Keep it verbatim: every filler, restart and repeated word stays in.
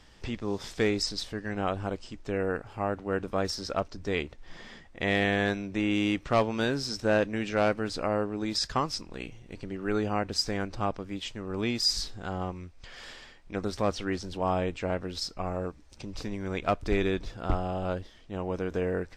people face is figuring out how to keep their hardware devices up to date. And the problem is, is that new drivers are released constantly. It can be really hard to stay on top of each new release. Um, you know, there's lots of reasons why drivers are continually updated. Uh, you know, whether they're